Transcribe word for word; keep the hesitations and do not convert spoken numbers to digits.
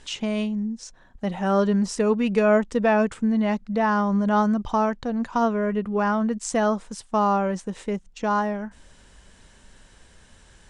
chains that held him so begirt about from the neck down that on the part uncovered it wound itself as far as the fifth gyre.